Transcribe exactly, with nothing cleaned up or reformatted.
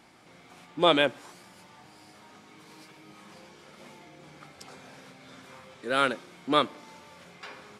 Come on, man. Get on it. Come on.